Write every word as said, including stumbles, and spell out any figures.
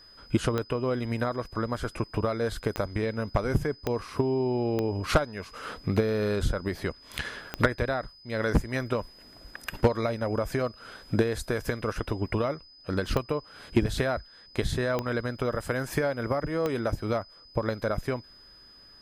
y sobre todo eliminar los problemas estructurales que también padece por sus años de servicio. Reiterar mi agradecimiento por la inauguración de este centro sociocultural, el del Soto, y desear que sea un elemento de referencia en el barrio y en la ciudad por la interacción